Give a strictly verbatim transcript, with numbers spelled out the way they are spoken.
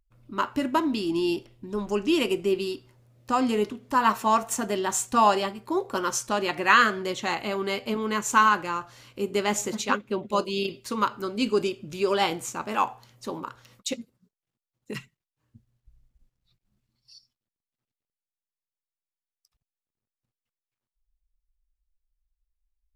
Ma per bambini non vuol dire che devi togliere tutta la forza della storia, che comunque è una storia grande, cioè è, un- è una saga e deve esserci anche un po' di, insomma, non dico di violenza, però, insomma, c'è-